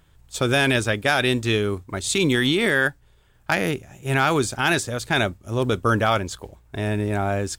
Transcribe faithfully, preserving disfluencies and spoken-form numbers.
So then as I got into my senior year, I, you know, I was honestly, I was kind of a little bit burned out in school. And, you know, I was